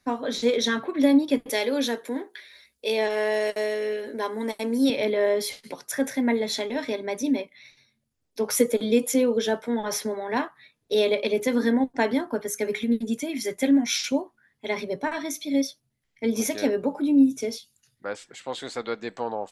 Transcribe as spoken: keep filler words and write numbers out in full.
Alors j'ai j'ai un couple d'amis qui étaient allés au Japon et heu, bah, mon amie, elle, heu, supporte très, très mal la chaleur et elle m'a dit: «Mais» donc c'était l'été au Japon à ce moment-là et elle elle était vraiment pas bien, quoi, parce qu'avec l'humidité, il faisait tellement chaud, elle arrivait pas à respirer. Elle disait qu'il y Ok. avait beaucoup d'humidité. Bah, c- je pense que ça doit dépendre en